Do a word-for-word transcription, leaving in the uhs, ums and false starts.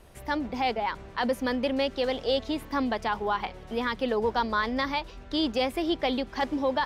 स्तंभ ढह गया। अब इस मंदिर में केवल एक ही स्तंभ बचा हुआ है। यहाँ के लोगों का मानना है कि जैसे ही कलयुग खत्म होगा,